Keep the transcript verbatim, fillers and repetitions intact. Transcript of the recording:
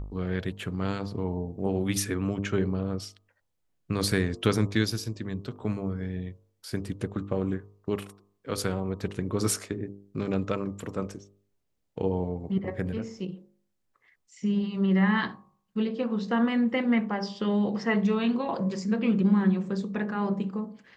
pude haber hecho más o, o hice mucho de más. No sé, ¿tú has sentido ese sentimiento como de sentirte culpable por, o sea, meterte en cosas que no eran tan importantes o en Mira que general? sí. Sí, mira, Juli, que justamente me pasó, o sea, yo vengo, yo siento que el último año fue súper caótico